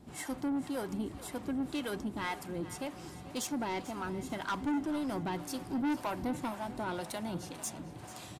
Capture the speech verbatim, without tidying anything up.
সতেরোটি অধিক সতেরোটির অধিক আয়াত রয়েছে। এসব আয়াতে মানুষের আভ্যন্তরীণ ও বাহ্যিক উভয় পর্দা সংক্রান্ত আলোচনা এসেছে।